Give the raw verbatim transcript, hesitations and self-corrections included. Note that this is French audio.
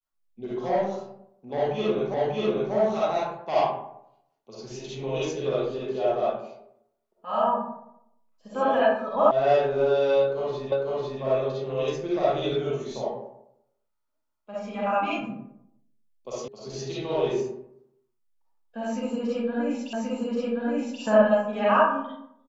ne contre, l'Empire, ne, l'Empire ne contre-attaque pas, parce que c'est une nourrice qui, qui, qui attaque. Ah, c'est ça peut-être. Oh. Euh, quand je dis, quand je dis par exemple une nourrice, peut tailler le mur du sang. Parce qu'il est rapide. Parce, parce que c'est une nourrice. Parce que c'est une nourrice, parce que c'est une nourrice, ça, parce qu'il est rapide.